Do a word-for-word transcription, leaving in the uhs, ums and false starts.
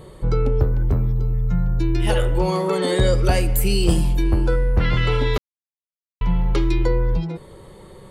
Had to go and run it up like T.